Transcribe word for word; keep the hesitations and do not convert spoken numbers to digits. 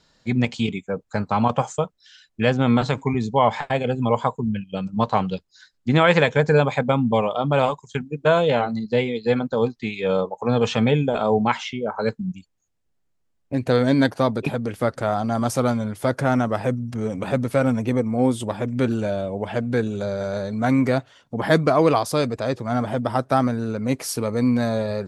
جبنه كيري، فكان طعمها تحفه. لازم مثلا كل اسبوع او حاجه لازم اروح اكل من من المطعم ده. دي نوعيه الاكلات اللي انا بحبها من بره. اما لو هاكل في البيت ده يعني زي زي ما انت قلتي، آه، مكرونه بشاميل او محشي او حاجات من دي. انت بما انك طب بتحب الفاكهة، انا مثلا الفاكهة انا بحب بحب فعلا اجيب الموز، وبحب ال... وبحب ال... المانجا، وبحب اوي العصاير بتاعتهم. انا بحب حتى اعمل ميكس ما بين